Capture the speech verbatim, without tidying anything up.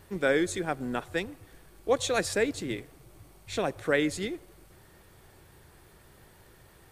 those who have nothing? What shall I say to you? Shall I praise you?